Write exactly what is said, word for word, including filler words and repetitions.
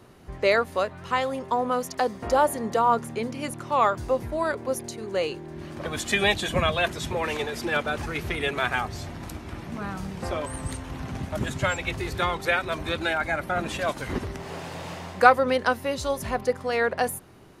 barefoot, piling almost a dozen dogs into his car before it was too late. It was two inches when I left this morning, and it's now about three feet in my house. Wow. So I'm just trying to get these dogs out, and I'm good now. I got to find a shelter. Government officials have declared a